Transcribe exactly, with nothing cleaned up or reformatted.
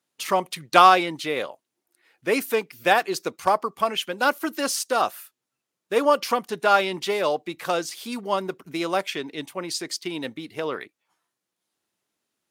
Trump to die in jail. They think that is the proper punishment, not for this stuff. They want Trump to die in jail because he won the, the election in twenty sixteen and beat Hillary.